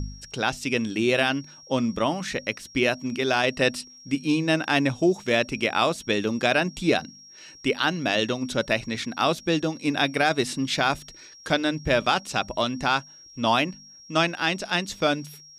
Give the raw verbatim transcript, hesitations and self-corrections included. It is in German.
klassischen Lehrern und Brancheexperten geleitet, die ihnen eine hochwertige Ausbildung garantieren. Die Anmeldung zur technischen Ausbildung in Agrarwissenschaft können per WhatsApp unter neun neun eins eins fünf